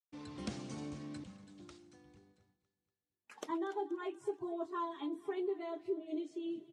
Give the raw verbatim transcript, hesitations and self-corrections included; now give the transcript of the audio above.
Another great supporter and friend of our community